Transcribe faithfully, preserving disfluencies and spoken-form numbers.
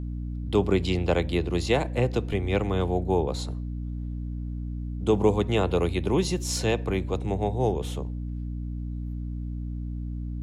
Добрый день, дорогі друзі, це примір моєго голосу. Доброго дня, дорогі друзі, це приклад мого голосу.